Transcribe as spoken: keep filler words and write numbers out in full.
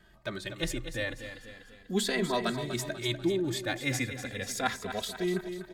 tämmöisen esitteen. Useimmalta niistä ei tullut sitä esitettä edes sähköpostiin,